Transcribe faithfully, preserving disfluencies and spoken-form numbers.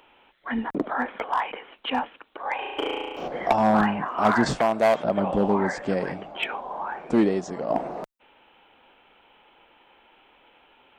when the first light is just breaking. Um, I just found out that my brother was gay three days ago.